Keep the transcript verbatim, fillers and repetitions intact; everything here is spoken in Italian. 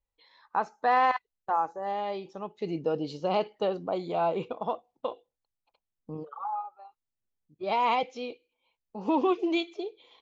Aspetta, sei, sono più di dodici, sette, sbagliai, otto, nove, dieci, undici,